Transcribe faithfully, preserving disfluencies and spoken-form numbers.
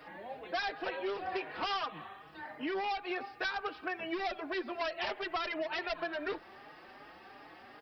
That's what you've become. You are the establishment, and you are the reason why everybody will end up in a new